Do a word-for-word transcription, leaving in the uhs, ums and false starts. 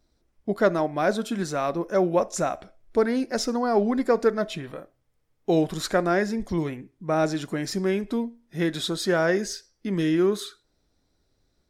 O canal mais utilizado é o WhatsApp, porém essa não é a única alternativa. Outros canais incluem base de conhecimento, redes sociais, e-mails,